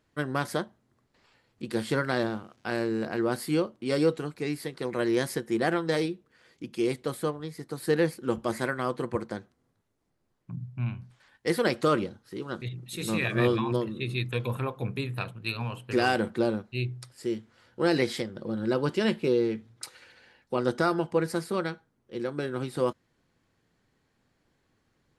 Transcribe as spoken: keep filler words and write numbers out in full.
en masa y cayeron a- al, al vacío, y hay otros que dicen que en realidad se tiraron de ahí y que estos ovnis, estos seres, los pasaron a otro portal. Mm. Es una historia, ¿sí? Una, Sí, sí, no, sí, a ver, no, vamos, que no, sí, sí, tengo que cogerlo con pinzas, digamos, pero claro, claro, sí. sí, una leyenda. Bueno, la cuestión es que cuando estábamos por esa zona, el hombre nos hizo